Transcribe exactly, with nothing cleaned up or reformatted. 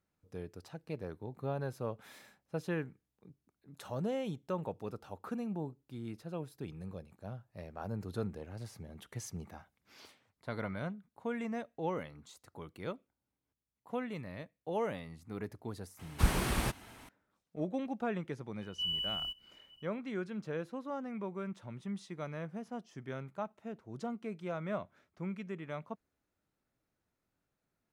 것들도 찾게 되고 그 안에서 사실 전에 있던 것보다 더 큰 행복이 찾아올 수도 있는 거니까 예, 많은 도전들 하셨으면 좋겠습니다. 자, 그러면 콜린의 Orange 듣고 올게요. 콜린의 Orange 노래 듣고 오셨습니다. 오공구팔님께서 보내셨습니다. 영디, 요즘 제 소소한 행복은 점심시간에 회사 주변 카페 도장 깨기 하며 동기들이랑 커피